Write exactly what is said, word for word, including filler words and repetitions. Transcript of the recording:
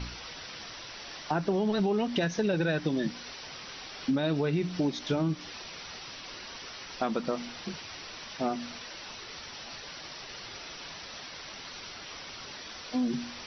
हाँ तो वो मैं बोल रहा हूँ कैसे लग रहा है तुम्हें, मैं वही पूछ रहा हूँ। हाँ बताओ। हाँ